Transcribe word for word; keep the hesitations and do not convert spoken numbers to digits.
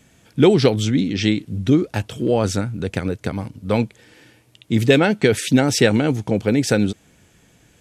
Là, aujourd'hui, j'ai deux à trois ans de carnet de commandes. Donc, évidemment que financièrement, vous comprenez que ça nous...